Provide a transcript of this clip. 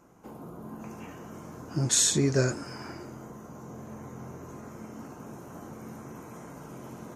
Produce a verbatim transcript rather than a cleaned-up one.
Let's see that.